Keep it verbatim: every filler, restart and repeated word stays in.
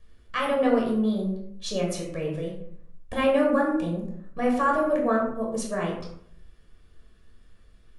I don't know what you mean, she answered bravely, but I know one thing. My father would want what was right.